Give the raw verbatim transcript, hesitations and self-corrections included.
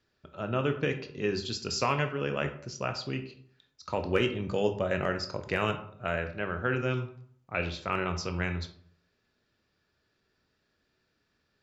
Another pick is just a song I've really liked this last week. It's called Weight in Gold by an artist called Gallant. I've never heard of them. I just found it on some random